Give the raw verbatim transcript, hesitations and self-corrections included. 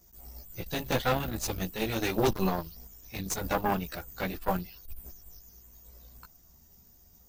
Está enterrado en el cementerio de Woodlawn, en Santa Mónica, California.